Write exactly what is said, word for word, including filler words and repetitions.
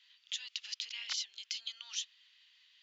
Джой, ты повторяешься мне, ты не нужен.